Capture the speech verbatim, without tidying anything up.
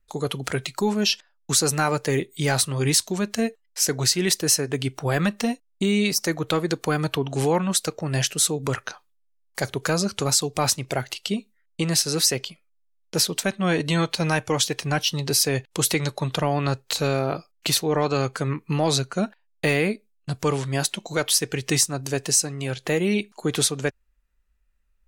когато го практикуваш, осъзнавате ясно рисковете, съгласили сте се да ги поемете и сте готови да поемете отговорност, ако нещо се обърка. Както казах, това са опасни практики и не са за всеки. Да, съответно е един от най-простите начини да се постигне контрол над а, кислорода към мозъка е на първо място, когато се притиснат двете сънни артерии, които съответно